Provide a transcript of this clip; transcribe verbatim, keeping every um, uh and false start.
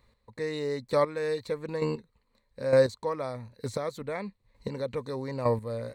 Okay, Charlie Chevening uh, scholar South Sudan in Gatoke winner of uh,